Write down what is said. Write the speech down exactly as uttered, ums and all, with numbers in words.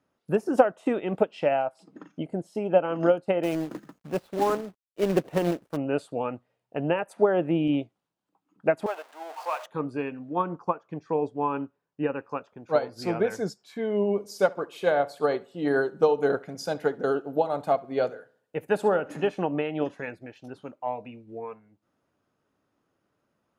This is our two input shafts. You can see that I'm rotating this one independent from this one, and that's where the that's where the dual clutch comes in. One clutch controls one, the other clutch controls right. the so other. Right, so this is two separate shafts right here, though they're concentric, they're one on top of the other. If this were a traditional manual transmission, this would all be one